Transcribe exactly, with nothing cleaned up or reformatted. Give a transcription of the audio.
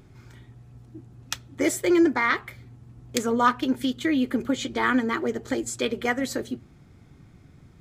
This thing in the back is a locking feature. You can push it down and that way the plates stay together. So if you